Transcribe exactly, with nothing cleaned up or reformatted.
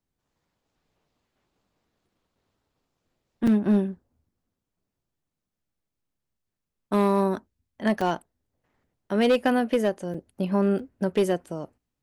うんうん。ああ、なんか、アメリカのピザと日本のピザと